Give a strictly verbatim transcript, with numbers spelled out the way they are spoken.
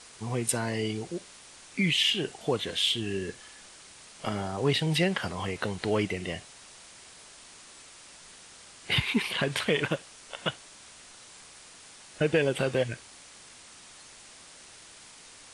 我们会在浴室或者是呃卫生间可能会更多一点点。猜对了，猜对了，猜对了。